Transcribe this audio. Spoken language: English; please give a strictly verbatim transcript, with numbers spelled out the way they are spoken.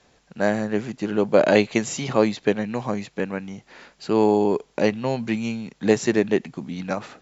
nine hundred fifty dollar but I can see how you spend I know how you spend money so I know bringing lesser than that could be enough